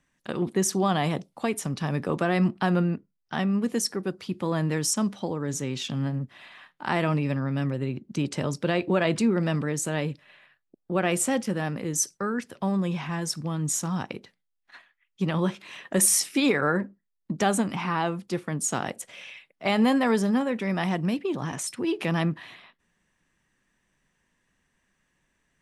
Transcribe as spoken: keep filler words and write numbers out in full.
this one I had quite some time ago, but I'm I'm a, I'm with this group of people, and there's some polarization, and I don't even remember the details. But I what I do remember is that I what I said to them is, Earth only has one side. You know, like a sphere doesn't have different sides. And then there was another dream I had maybe last week, and I'm